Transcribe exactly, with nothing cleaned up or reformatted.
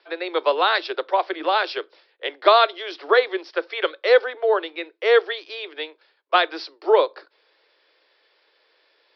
the name of Elijah, the prophet Elijah. And God used ravens to feed him every morning and every evening by this brook.